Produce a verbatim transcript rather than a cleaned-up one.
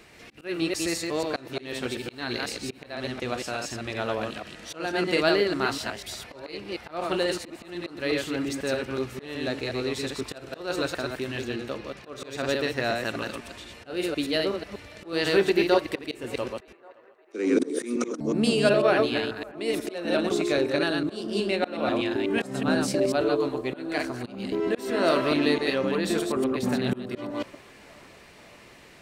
remixes o canciones originales ligeramente basadas en Megalovania. Solamente vale el mashup. Abajo en la descripción encontraréis una lista de reproducción en la que podéis escuchar todas las canciones del top, por si os apetece hacerlo. ¿Lo habéis pillado? Pues repetid que empiece el top. Megalovania, mezcla de la música del canal Mi y Megalovania. No está mal, sin embargo, como que no encaja muy bien. No es nada horrible, pero por eso es por lo que está en el último.